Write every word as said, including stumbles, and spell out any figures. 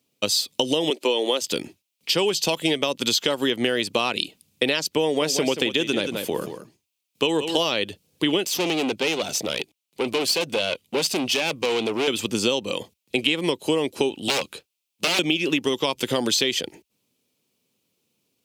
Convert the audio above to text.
Us, alone with Bo and Weston. Cho was talking about the discovery of Mary's body and asked Bo and Weston, Weston what they what did, they the, did night the night before. Bo replied, "We went swimming in the bay last night." When Bo said that, Weston jabbed Bo in the ribs with his elbow and gave him a quote-unquote look. Bo immediately broke off the conversation.